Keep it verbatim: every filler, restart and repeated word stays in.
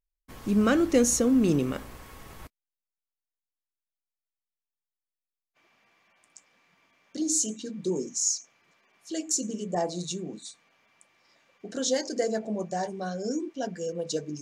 e manutenção mínima. Princípio dois. Flexibilidade de uso. O projeto deve acomodar uma ampla gama de habilidades